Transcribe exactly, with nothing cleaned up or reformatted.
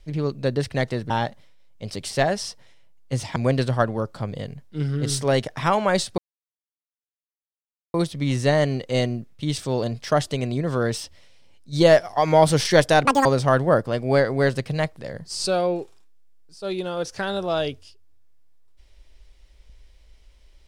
people, the disconnect is that in success is how, when does the hard work come in? Mm-hmm. It's like, how am I supposed to be zen and peaceful and trusting in the universe, yet I'm also stressed out about all this hard work? Like, where where's the connect there? So, so you know, it's kind of like,